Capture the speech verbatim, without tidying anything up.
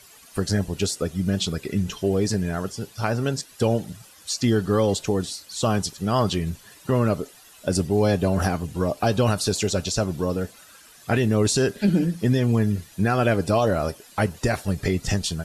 for example, just like you mentioned, like in toys and in advertisements, don't steer girls towards science and technology. And growing up as a boy, I don't have a bro, I don't have sisters. I just have a brother. I didn't notice it. Mm-hmm. And then when, now that I have a daughter, I like, I definitely pay attention.